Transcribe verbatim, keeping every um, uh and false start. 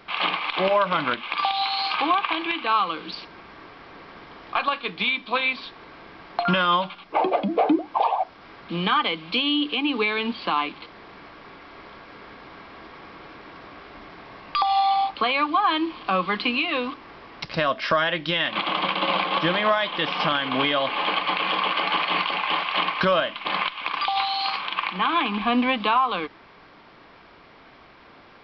Four hundred. Four hundred dollars. I'd like a D, please. No. Not a D anywhere in sight. Player one, over to you. Okay, I'll try it again. Do me right this time, wheel. Good. Nine hundred dollars.